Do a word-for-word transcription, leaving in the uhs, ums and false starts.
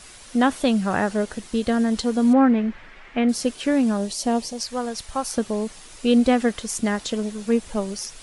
Nothing, however, could be done until the morning, and securing ourselves as well as possible, we endeavoured to snatch a little repose.